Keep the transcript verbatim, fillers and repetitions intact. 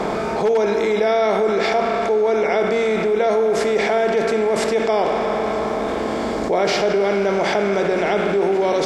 هو الإله الحق والعبيد له في حاجة وافتقار، وأشهد أن محمدًا عبده ورسوله